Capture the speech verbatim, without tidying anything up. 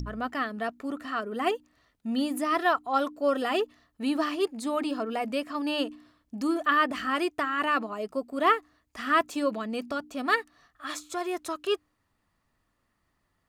धर्मका हाम्रा पुर्खाहरूलाई मिजार र अल्कोरलाई विवाहित जोडीहरूलाई देखाउने द्विआधारी तारा भएको कुरा थाहा थियो भन्ने तथ्यमा आश्चर्यचकित।